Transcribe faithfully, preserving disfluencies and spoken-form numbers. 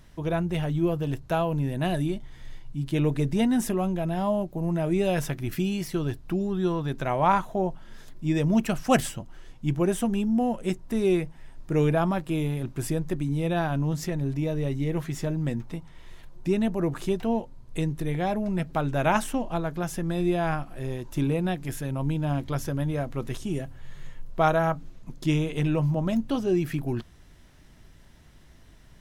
grandes ayudas del Estado ni de nadie, y que lo que tienen se lo han ganado con una vida de sacrificio, de estudio, de trabajo y de mucho esfuerzo. Y por eso mismo este programa que el presidente Piñera anuncia en el día de ayer oficialmente tiene por objeto entregar un espaldarazo a la clase media eh, chilena, que se denomina clase media protegida, para que en los momentos de dificultad